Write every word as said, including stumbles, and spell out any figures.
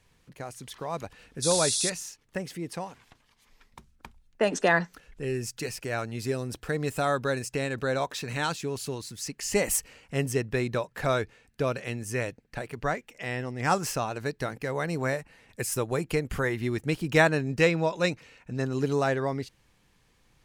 podcast subscriber. As always, Jess, thanks for your time. Thanks, Gareth. There's Jess Gower, New Zealand's premier thoroughbred and standardbred auction house, your source of success, n z b dot co dot n z. Take a break, and on the other side of it, don't go anywhere. It's the weekend preview with Mickey Gannon and Dean Watling, and then a little later on,